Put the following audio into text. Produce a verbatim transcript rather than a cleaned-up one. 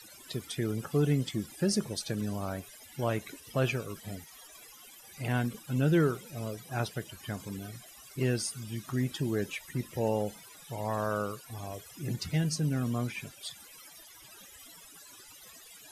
to, to including to physical stimuli like pleasure or pain. And another uh, aspect of temperament is the degree to which people are uh, intense in their emotions.